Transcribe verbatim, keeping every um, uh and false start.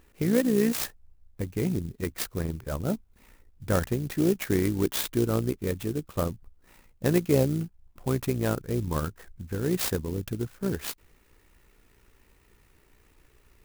"Here it is again!" exclaimed Ella, darting to a tree which stood on the edge of the clump, and again pointing out a mark very similar to the first.